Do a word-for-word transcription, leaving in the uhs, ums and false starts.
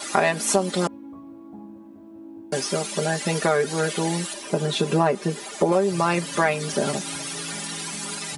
I am sometimes myself when I think over it all, that I should like to blow my brains out.